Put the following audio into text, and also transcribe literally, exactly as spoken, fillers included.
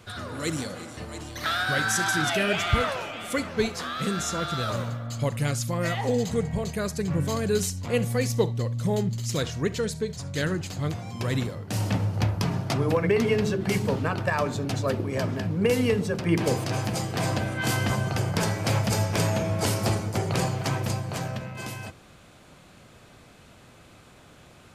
Radio. Great sixties garage punk, freak beat and psychedelic. Podcasts via all good podcasting providers and facebook.com slash retrospect garage punk radio. We want millions of people, not thousands like we have now. Millions of people.